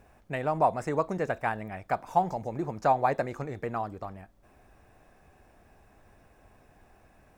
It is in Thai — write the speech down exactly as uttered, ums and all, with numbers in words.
ไหนลองบอกมาซิว่าคุณจะจัดการยังไงกับห้องของผมที่ผมจองไว้แต่มีคนอื่นไปนอนอยู่ตอนเนี้ย